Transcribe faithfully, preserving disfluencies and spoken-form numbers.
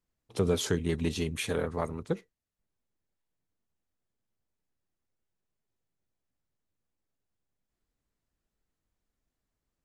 noktada söyleyebileceğim bir şeyler var mıdır?